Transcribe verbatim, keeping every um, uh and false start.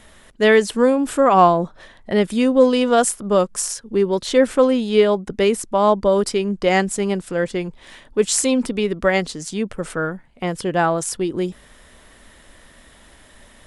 There is room for all, and if you will leave us the books, we will cheerfully yield the baseball, boating, dancing, and flirting, which seem to be the branches you prefer," answered Alice sweetly.